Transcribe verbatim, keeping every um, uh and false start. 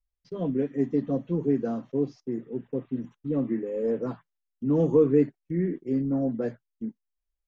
L'ensemble était entouré d'un fossé au profil triangulaire, non revêtu et non bâti.